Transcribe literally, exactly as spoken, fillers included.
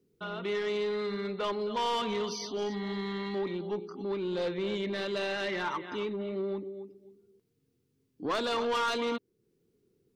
عند الله الصم البكم الذين لا يعقلون ولو علم